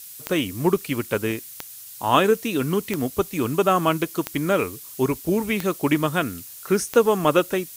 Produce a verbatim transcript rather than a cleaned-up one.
முடுக்கிவிட்டது. ஆயிரத்தி எண்ணூற்றி முப்பத்தி ஒன்பதாம் ஆண்டுக்கு பின்னர் ஒரு பூர்வீக குடிமகன் கிறிஸ்தவ மதத்தை